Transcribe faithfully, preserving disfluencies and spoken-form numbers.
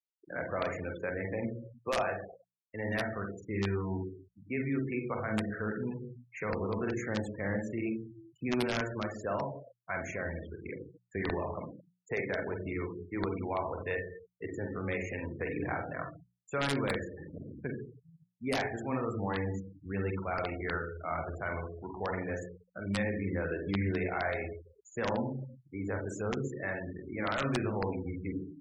and I probably shouldn't have said anything, but in an effort to give you a peek behind the curtain, show a little bit of transparency, humanize myself, I'm sharing this with you. So you're welcome. Take that with you. Do what you want with it. It's information that you have now. So anyways, yeah, just one of those mornings, really cloudy here uh, at the time of recording this. And many of you know that usually I film these episodes, and you know I don't do the whole YouTube